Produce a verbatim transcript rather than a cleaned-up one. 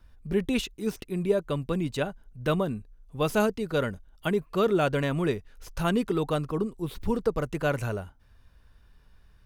British east India कंपनीच्या दमन, वसाहतीकरण आणि कर लादण्यामुळे स्थानिक लोकांकडून उत्स्फूर्त प्रतिकार झाला.